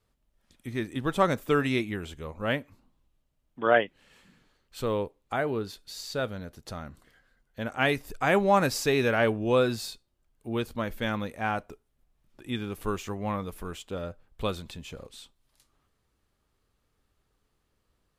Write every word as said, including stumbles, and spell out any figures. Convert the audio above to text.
we're talking thirty-eight years ago, right? Right. So I was seven at the time. And I th- I want to say that I was with my family at the, either the first or one of the first uh, Pleasanton shows.